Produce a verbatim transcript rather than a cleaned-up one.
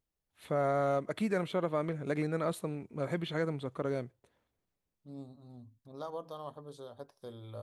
فاكيد انا مش هعرف اعملها لاجل ان انا اصلا ما بحبش الحاجات المسكره جامد. امم لا برضه انا ما بحبش حته